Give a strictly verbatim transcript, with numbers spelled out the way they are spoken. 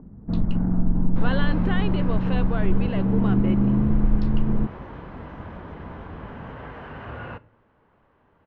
Valentine's Day for February be like woman birthday.